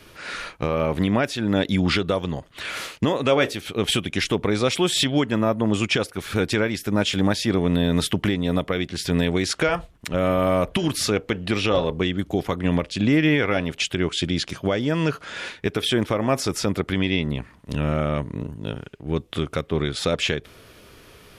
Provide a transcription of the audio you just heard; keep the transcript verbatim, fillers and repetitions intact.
внимательно и уже давно. Но давайте все-таки, что произошло. Сегодня на одном из участков террористы начали массированное наступление на правительственные войска. Турция поддержала боевиков огнем артиллерии, ранив четырех сирийских военных. Это все информация Центра примирения, вот, который сообщает